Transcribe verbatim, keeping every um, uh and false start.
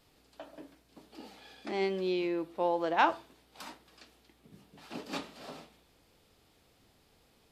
Then you pull it out.